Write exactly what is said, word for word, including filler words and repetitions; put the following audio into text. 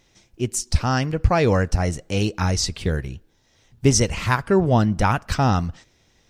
It's time to prioritize A I security. Visit HackerOne dot com